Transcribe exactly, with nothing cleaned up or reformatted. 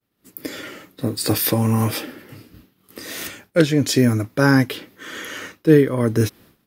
That stuff falling off. As you can see on the back, they are the